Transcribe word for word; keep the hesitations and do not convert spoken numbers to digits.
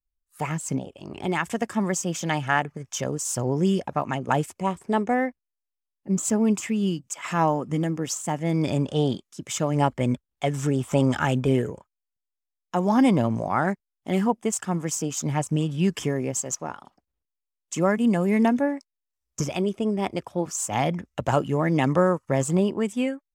fascinating. And after the conversation I had with Joe Soli about my life path number, I'm so intrigued how the numbers seven and eight keep showing up in everything I do. I want to know more, and I hope this conversation has made you curious as well. Do you already know your number? Did anything that Nicole said about your number resonate with you?